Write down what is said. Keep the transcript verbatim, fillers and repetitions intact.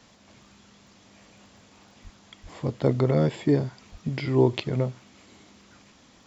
фотография джокера